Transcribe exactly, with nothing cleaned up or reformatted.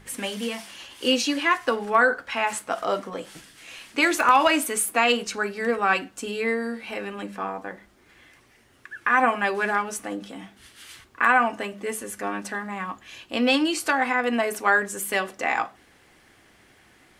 media is you have to work past the ugly. There's always a stage where you're like, dear Heavenly Father, I don't know what I was thinking. I don't think this is going to turn out. And then you start having those words of self-doubt.